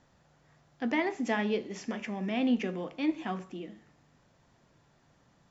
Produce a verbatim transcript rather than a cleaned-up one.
A balanced diet is much more manageable and healthier.